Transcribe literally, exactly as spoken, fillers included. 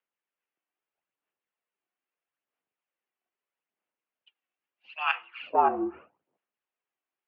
Five. Five.